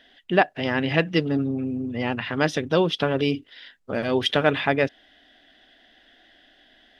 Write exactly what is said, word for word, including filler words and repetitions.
لا يعني هدي من يعني حماسك ده واشتغل ايه، واشتغل حاجة